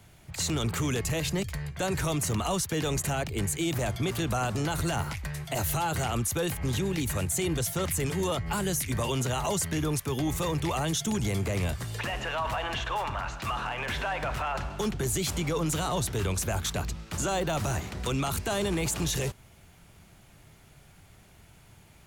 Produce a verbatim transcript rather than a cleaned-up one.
Action und coole Technik? Dann komm zum Ausbildungstag ins E-Werk Mittelbaden nach Lahr. Erfahre am zwölften Juli von zehn bis vierzehn Uhr alles über unsere Ausbildungsberufe und dualen Studiengänge. Klettere auf einen Strommast, mach eine Steigerfahrt und besichtige unsere Ausbildungswerkstatt. Sei dabei und mach deinen nächsten Schritt.